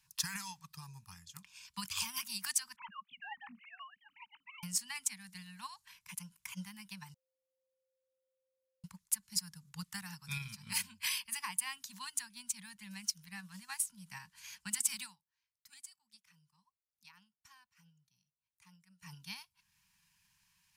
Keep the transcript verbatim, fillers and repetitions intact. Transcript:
재료부터 한번 봐야죠. 뭐 다양하게 이것저것 단순한 재료들로 가장 간단하게 만 복잡해져도 못 따라하거든요. 음, 저는. 음. 그래서 가장 기본적인 재료들만 준비를 한번 해봤습니다. 먼저 재료, 돼지고기 간 거, 양파 반 개, 당근 반 개,